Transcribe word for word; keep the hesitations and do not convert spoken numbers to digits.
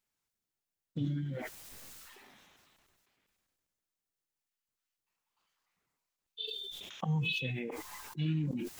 Mmm. Oke, mmm.